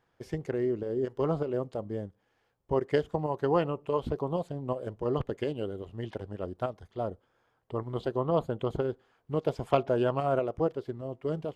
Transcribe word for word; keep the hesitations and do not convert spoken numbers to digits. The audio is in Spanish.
Es increíble. Y en Pueblos de León también. Porque es como que, bueno, todos se conocen, no, en pueblos pequeños de dos mil, tres mil habitantes, claro. Todo el mundo se conoce, entonces no te hace falta llamar a la puerta, sino tú entras,